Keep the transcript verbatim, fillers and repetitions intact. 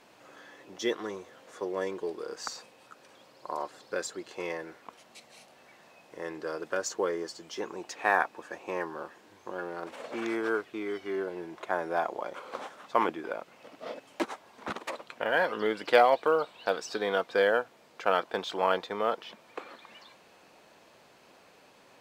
gently phalangle this off best we can, and uh, the best way is to gently tap with a hammer right around here, here, here, and then kind of that way. So I'm going to do that. Alright, remove the caliper, have it sitting up there. Try not to pinch the line too much.